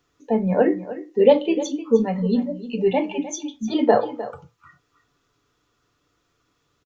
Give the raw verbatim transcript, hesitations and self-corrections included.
espagnol, de l'Atlético Madrid et de l'Athletic Bilbao.